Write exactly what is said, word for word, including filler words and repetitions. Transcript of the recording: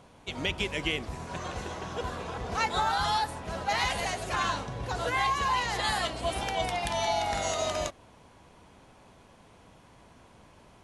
Make it again. Hi boss, the best has come. Congratulations.